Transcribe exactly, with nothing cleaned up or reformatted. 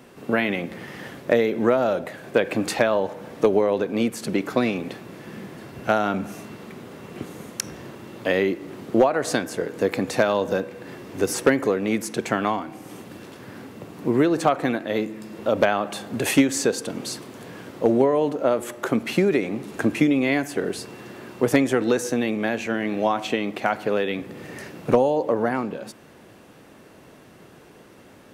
raining, a rug that can tell the world it needs to be cleaned, um, a water sensor that can tell that the sprinkler needs to turn on. We're really talking a, about diffuse systems, a world of computing, computing answers, where things are listening, measuring, watching, calculating, but all around us.